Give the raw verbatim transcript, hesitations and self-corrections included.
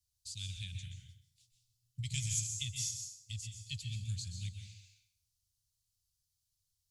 slide of hand check. Because it's, it's, it's, it's one person. Like,